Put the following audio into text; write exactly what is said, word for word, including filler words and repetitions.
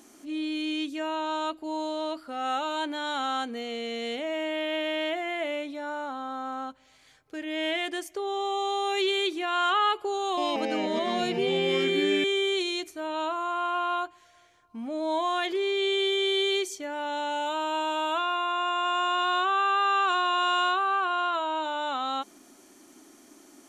І я кохана нея, предстої яко вдовіца, молися.